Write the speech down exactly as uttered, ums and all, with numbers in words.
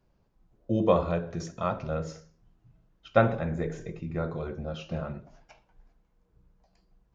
Oberhalb des Adlers stand ein sechseckiger goldener Stern.